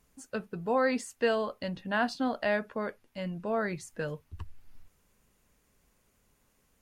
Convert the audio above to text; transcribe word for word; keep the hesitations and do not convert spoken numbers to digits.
of the Boryspil International Airport in Boryspil.